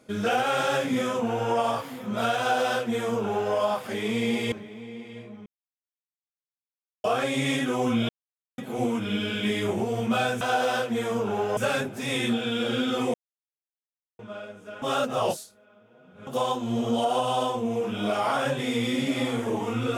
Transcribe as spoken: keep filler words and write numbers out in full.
الله الرحمن الرحيم ويل لكل همزة لمزة صدق الله العلي